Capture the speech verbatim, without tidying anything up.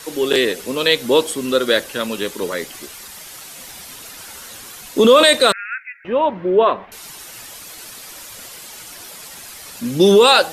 तो बोले, उन्होंने एक बहुत सुंदर व्याख्या मुझे प्रोवाइड की। उन्होंने कहा कि जो बुआ बुआ